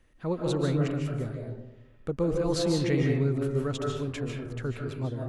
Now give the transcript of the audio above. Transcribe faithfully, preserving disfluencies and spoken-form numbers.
How it was arranged, I forget, but both Elsie and Jamie lived for the rest of winter with Turkey's mother.